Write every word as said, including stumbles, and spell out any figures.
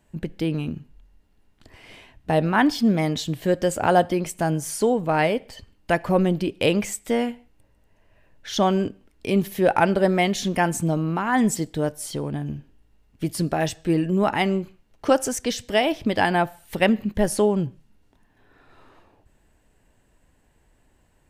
bedingen. Bei manchen Menschen führt das allerdings dann so weit, da kommen die Ängste schon in für andere Menschen ganz normalen Situationen, wie zum Beispiel nur ein kurzes Gespräch mit einer fremden Person.